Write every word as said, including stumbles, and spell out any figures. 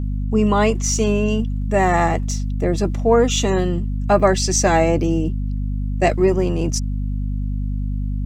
we might see that there's a portion of our society that really needs